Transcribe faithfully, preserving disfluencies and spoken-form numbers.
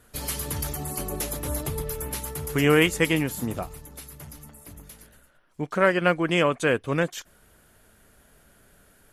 브이오에이 세계뉴스입니다. 우크라이나군이 어제 도네츠크